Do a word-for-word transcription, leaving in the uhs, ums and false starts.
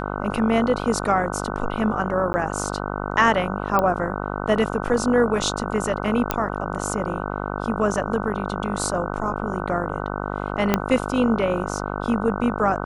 and commanded his guards to put him under arrest, adding, however, that if the prisoner wished to visit any part of the city, he was at liberty to do so, properly guarded, and in fifteen days he would be brought